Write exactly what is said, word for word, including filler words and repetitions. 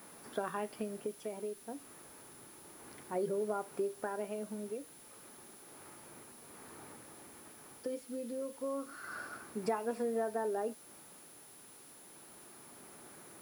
मुस्कुराहट है इनके चेहरे पर। आई होप आप देख पा रहे होंगे। तो इस वीडियो को ज़्यादा से ज़्यादा लाइक